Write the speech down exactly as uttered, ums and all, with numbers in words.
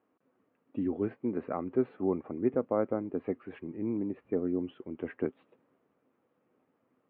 Die Juristen des Amtes wurden von Mitarbeitern des sächsischen Innenministeriums unterstützt.